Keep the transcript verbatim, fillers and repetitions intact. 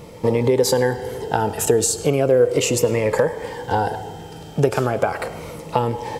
the new data center. Um, if there's any other issues that may occur, uh, they come right back. Um,